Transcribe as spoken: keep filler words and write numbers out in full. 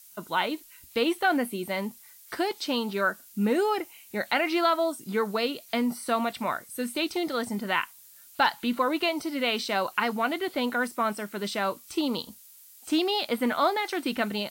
of life based on the seasons could change your mood, your energy levels, your weight, and so much more. So stay tuned to listen to that. But before we get into today's show, I wanted to thank our sponsor for the show, Teami. Teami is an all-natural tea company